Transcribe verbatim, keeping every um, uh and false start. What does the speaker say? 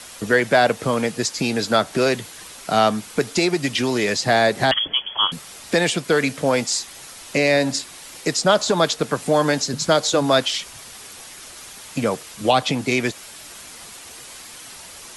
a very bad opponent. This team is not good. Um, but David DeJulius had, had finished with thirty points. And it's not so much the performance. It's not so much, you know, watching Davis